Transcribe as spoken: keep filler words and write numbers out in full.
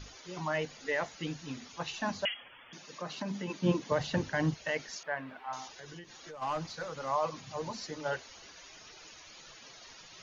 they might way of thinking, question question thinking, question context, and uh, ability to answer, they're all almost similar.